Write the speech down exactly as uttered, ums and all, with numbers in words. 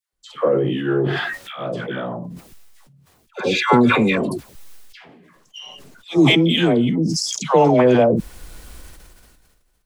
start of the year uh, down. Shocking. And, you know, you throw away that